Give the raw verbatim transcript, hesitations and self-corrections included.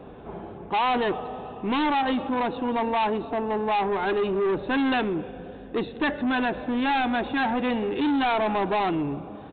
قالت: ما رأيت رسول الله صلى الله عليه وسلم استكمل صيام شهر إلا رمضان.